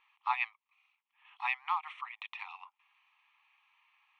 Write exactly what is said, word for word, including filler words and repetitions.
I am... I am not afraid to tell.